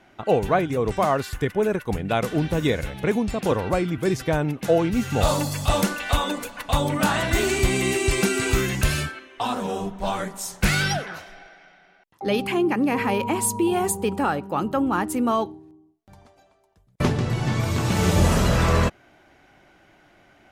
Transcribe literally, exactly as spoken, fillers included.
O'Reilly Auto Parts te puede recomendar un taller. Pregunta por O'Reilly Veriscan hoy mismo. Oh, oh, oh, O'Reilly Auto Parts。你聽緊嘅係 S B S 電台廣東話節目。